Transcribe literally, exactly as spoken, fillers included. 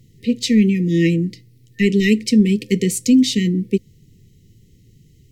Picture in your mind, I'd like to make a distinction between